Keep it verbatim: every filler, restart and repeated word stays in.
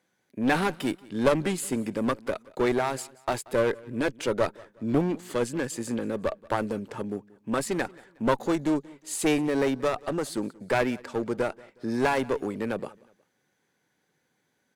ꯅꯍꯥꯛꯀꯤ ꯂꯝꯕꯤꯁꯤꯡꯒꯤꯗꯃꯛꯇ ꯀꯣꯏꯂꯥꯁ, ꯑꯁꯇꯔ ꯅꯠꯇ꯭ꯔꯒ ꯅꯨꯡ ꯐꯖꯅ ꯁꯤꯖꯤꯟꯅꯅꯕ ꯄꯥꯟꯗꯝ ꯊꯝꯃꯨ, ꯃꯁꯤꯅ ꯃꯈꯣꯏꯗꯨ ꯁꯦꯡꯅ ꯂꯩꯕ ꯑꯃꯁꯨꯡ ꯒꯥꯔꯤ ꯊꯧꯕꯗ ꯂꯥꯏꯕ ꯑꯣꯏꯅꯅꯕ꯫